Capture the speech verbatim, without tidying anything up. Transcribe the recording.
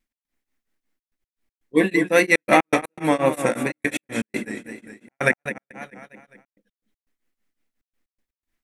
قول لي طيب، أعلى قمة في أمريكا الشمالية، أعلى جبل.